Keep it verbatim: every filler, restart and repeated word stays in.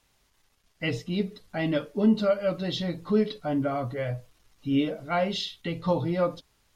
Es gibt eine unterirdische Kultanlage, die reich dekoriert